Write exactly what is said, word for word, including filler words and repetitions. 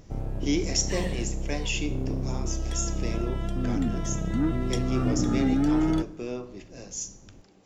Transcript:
He extended his friendship to us as fellow gunners, and he was very comfortable with us.